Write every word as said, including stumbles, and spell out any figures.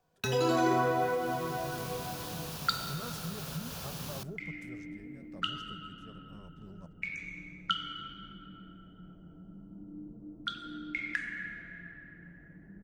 У нас нет ни одного подтверждения тому, что Гитлер э, плыл на...